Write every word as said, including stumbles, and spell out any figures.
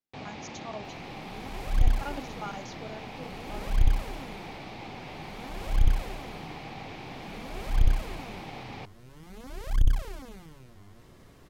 once told him that butterflies were good for him.